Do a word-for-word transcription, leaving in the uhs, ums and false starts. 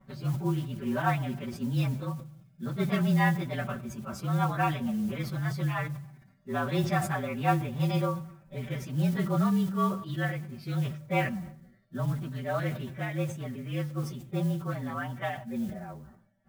inversión pública y privada en el crecimiento, los determinantes de la participación laboral en el ingreso nacional, la brecha salarial de género, el crecimiento económico y la restricción externa, los multiplicadores fiscales y el riesgo sistémico en la banca de Nicaragua.